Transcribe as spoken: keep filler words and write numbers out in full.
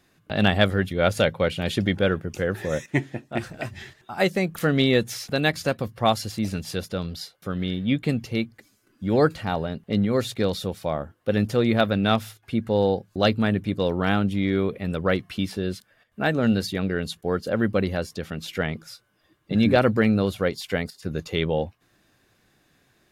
And I have heard you ask that question. I should be better prepared for it. uh, I think for me, it's the next step of processes and systems. For me, you can take your talent and your skill so far, but until you have enough people, like-minded people around you and the right pieces, and I learned this younger in sports, everybody has different strengths, and you got to bring those right strengths to the table.